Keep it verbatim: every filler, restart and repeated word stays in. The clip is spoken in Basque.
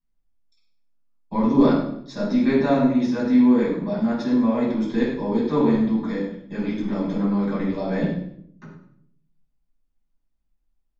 Orduan, zatiketa administratiboek banatzen bagaituzte, hobeto genduke egitura autonomikorik gabe?